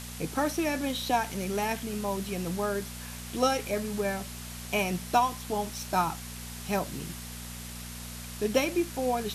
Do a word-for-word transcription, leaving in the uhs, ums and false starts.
A person has been shot, and a laughing emoji, and the words blood everywhere and thoughts won't stop. Help me. The day before the